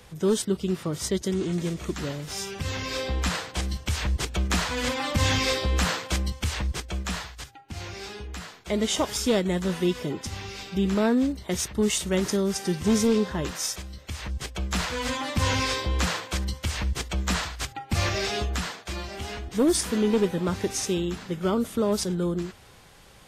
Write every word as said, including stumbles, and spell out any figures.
those looking for certain Indian footwears. And the shops here are never vacant. Demand has pushed rentals to dizzying heights. Those familiar with the market say the ground floors alone